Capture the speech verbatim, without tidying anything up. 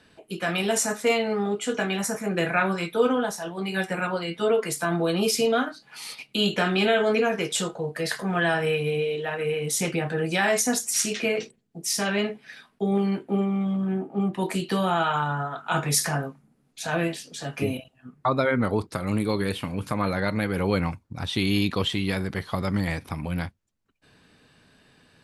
Y también las hacen mucho, también las hacen de rabo de toro, las albóndigas de rabo de toro, que están buenísimas, y también albóndigas de choco, que es como la de, la de sepia, pero ya esas sí que saben un, un, un poquito a, a pescado, ¿sabes? O sea que... Pescado también me gusta, lo único que eso, me gusta más la carne, pero bueno, así cosillas de pescado también están buenas.